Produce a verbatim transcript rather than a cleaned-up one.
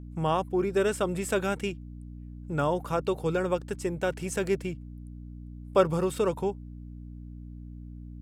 मां पूरी तरह समुझी सघां थी। नओं खातो खोलण वक़्ति चिंता थी सघे थी, पर भरोसो रखो।